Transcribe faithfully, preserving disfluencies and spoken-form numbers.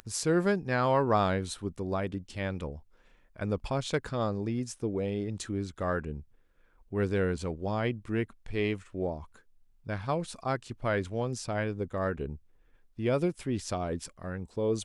The servant now arrives with the lighted candle, and the Pasha Khan leads the way into his garden, where there is a wide brick-paved walk. The house occupies one side of the garden. The other three sides are enclosed